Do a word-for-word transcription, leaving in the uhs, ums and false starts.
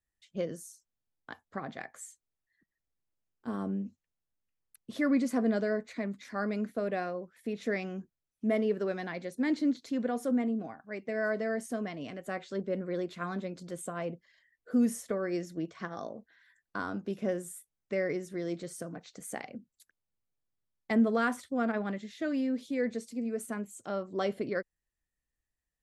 his projects. Um, here we just have another kind of charming photo featuring many of the women I just mentioned to you, but also many more, right? There are, there are so many, and it's actually been really challenging to decide whose stories we tell, um, because there is really just so much to say. And the last one I wanted to show you here, just to give you a sense of life at York